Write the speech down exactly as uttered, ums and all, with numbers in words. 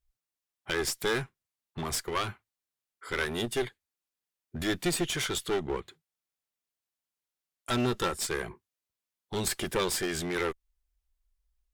АСТ, Москва, Хранитель, две тысячи шестой год. Аннотация. Он скитался из мира